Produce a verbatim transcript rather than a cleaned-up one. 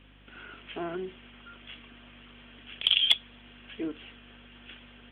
on, shoot.